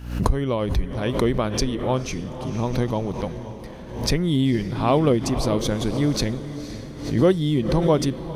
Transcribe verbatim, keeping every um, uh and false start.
區內團體舉辦職業安全健康推廣活動。請議員考慮接受上述邀請。如果議員通過接